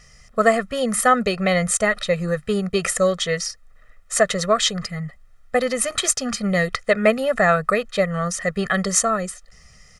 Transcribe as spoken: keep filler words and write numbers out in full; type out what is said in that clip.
Well, there have been some big men in stature who have been big soldiers, such as Washington, but it is interesting to note that many of our great generals have been undersized.